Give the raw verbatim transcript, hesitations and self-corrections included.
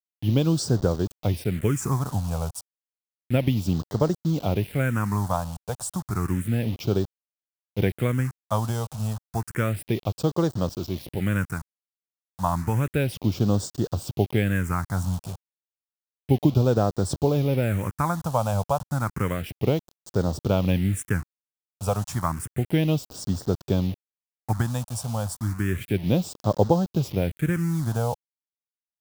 Jmenuji se David a jsem voice-over umělec. Nabízím kvalitní a rychlé namlouvání textu pro různé účely, reklamy, audioknihy, podcasty a cokoliv, na co si vzpomenete. Mám bohaté zkušenosti a spokojené zákazníky. Pokud hledáte spolehlivého a talentovaného partnera pro váš projekt, jste na správném místě. Zaručí vám spokojenost s výsledkem. Objednejte si moje služby ještě dnes a obohaťte své firemní video